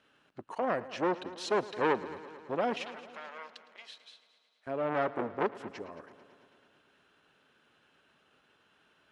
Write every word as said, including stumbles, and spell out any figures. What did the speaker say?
The car jolted so terribly that I should have fallen to pieces had I not been built for jarring.